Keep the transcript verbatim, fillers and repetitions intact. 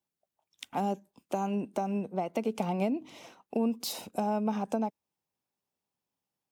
äh, dann, dann weitergegangen und äh, man hat dann